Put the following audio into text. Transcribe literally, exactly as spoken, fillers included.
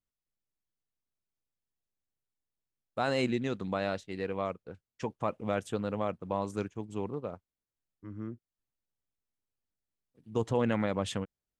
Ben eğleniyordum, bayağı şeyleri vardı. Çok farklı versiyonları vardı. Bazıları çok zordu da. Hı hı. Dota oynamaya başlamış.